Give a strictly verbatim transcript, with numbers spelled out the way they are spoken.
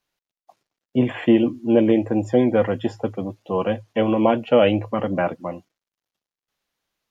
Il film, nelle intenzioni del regista e produttore, è un omaggio a Ingmar Bergman.